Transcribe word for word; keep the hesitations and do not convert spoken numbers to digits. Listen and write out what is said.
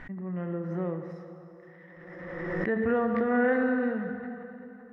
Ninguno de los dos. De pronto el,